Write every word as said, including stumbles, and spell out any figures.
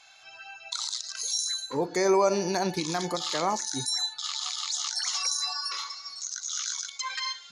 Ok luôn, ăn thịt năm con cá lóc gì.